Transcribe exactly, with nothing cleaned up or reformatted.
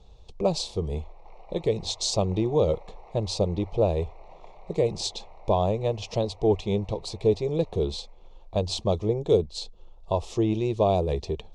blasphemy against Sunday work and Sunday play, against buying and transporting intoxicating liquors, and smuggling goods are freely violated.